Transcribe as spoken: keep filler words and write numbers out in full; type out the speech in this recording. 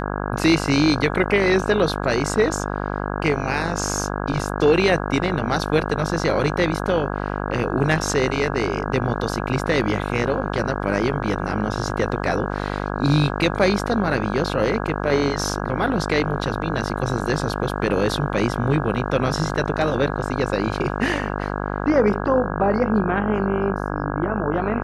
Sí, sí, yo creo que es de los países que más historia tienen o más fuerte. No sé si ahorita he visto eh, una serie de, de motociclista de viajero que anda por ahí en Vietnam, no sé si te ha tocado. Y qué país tan maravilloso, ¿eh? Qué país. Lo malo es que hay muchas minas y cosas de esas, pues, pero es un país muy bonito. No sé si te ha tocado ver cosillas ahí. Sí, he visto varias imágenes y, digamos, obviamente